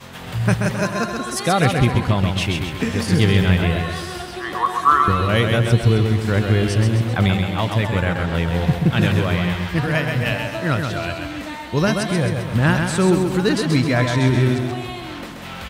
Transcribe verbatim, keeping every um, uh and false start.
Scottish people call me cheap, just to give you an idea. Right? That's the politically correct way of saying it. I mean, I'll take whatever label. I know who I am. Right, yeah. You're not shy. Well, that's good, Matt. So for this week, actually, it was